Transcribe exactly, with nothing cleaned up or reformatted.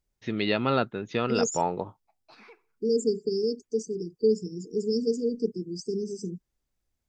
Si me llama la atención, la Los, pongo. los efectos y la cosa, es, es necesario que te gusten esos efectos.